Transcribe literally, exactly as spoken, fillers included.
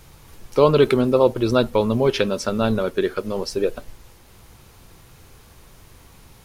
то он рекомендовал признать полномочия Национального переходного совета.